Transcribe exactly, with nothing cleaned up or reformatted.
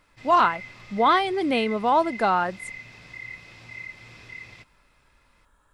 Why? Why in the name of all the gods